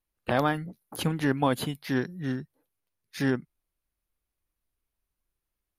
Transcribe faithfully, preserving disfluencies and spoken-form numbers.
台湾清治末期至日治